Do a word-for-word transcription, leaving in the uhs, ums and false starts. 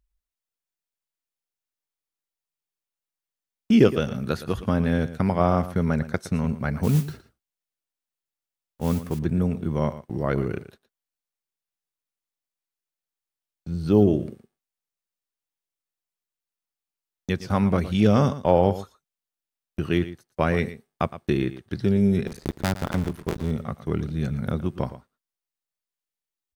Tiere, das wird meine Kamera für meine Katzen und meinen Hund und Verbindung über Wired. So. Jetzt haben wir hier auch Gerät zwei Update. Bitte legen die S D-Karte ein, bevor Sie aktualisieren. Ja, super.